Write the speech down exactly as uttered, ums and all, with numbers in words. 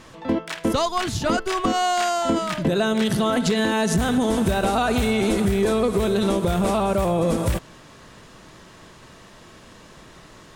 ساقل شادومان دلم میخواد که از همون درایی بیا گل نوبهارا